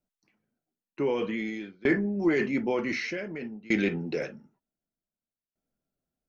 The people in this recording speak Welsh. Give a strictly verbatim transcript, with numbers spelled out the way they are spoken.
Doedd hi ddim wedi bod eisiau mynd i Lundain.